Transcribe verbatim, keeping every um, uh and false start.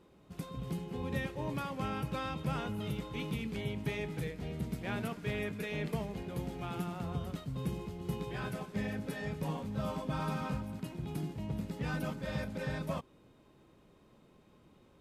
Ure uma waka pasi piki mi pebre, piano pebre bom tomar. Piano pebre bom tomar. Piano pebre bom.